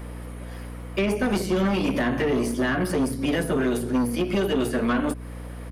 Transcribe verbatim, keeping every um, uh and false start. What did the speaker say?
Esta visión militante del Islam se inspira sobre los principios de los hermanos